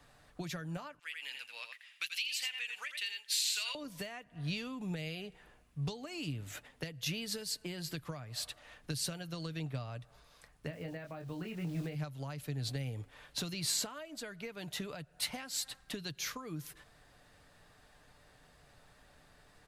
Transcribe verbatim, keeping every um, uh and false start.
which are not written in the book, but these have been written so that you may believe that Jesus is the Christ, the Son of the living God, that, and that by believing you may have life in his name. So these signs are given to attest to the truth